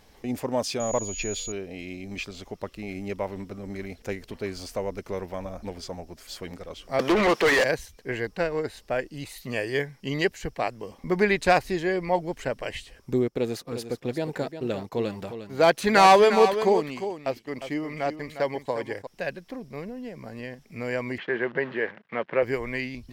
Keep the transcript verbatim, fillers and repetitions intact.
Informacja bardzo cieszy i myślę, że chłopaki niebawem będą mieli, tak jak tutaj została deklarowana, nowy samochód w swoim garażu. A dumno to jest, że ta O S P istnieje i nie przepadło, bo byli czasy, że mogło przepaść. Były prezes O S P Klewianka Leon Kolenda. Zaczynałem od koni, a skończyłem na tym samochodzie. Wtedy trudno, no nie ma, nie? No ja myślę, że będzie naprawiony i